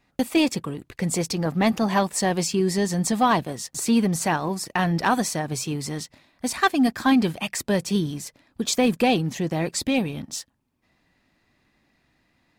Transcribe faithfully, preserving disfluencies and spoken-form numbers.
The theatre group, consisting of mental health service users and survivors, see themselves and other service users as having a kind of expertise which they've gained through their experience.